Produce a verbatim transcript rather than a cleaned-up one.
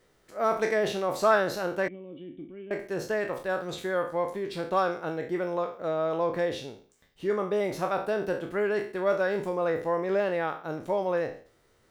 application of science and technology to predict the state of the atmosphere for future time and a given lo uh, location. Human beings have attempted to predict the weather informally for millennia and formally